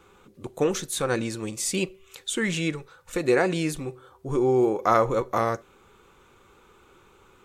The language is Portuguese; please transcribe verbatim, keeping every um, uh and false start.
do constitucionalismo em si, surgiram o federalismo, o, a, a,